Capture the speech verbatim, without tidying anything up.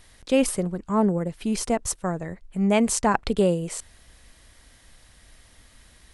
Jason went onward a few steps further, and then stopped to gaze.